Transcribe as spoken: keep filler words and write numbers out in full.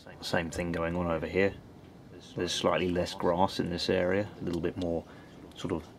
Same thing going on over here. There's slightly less grass in this area, a little bit more sort of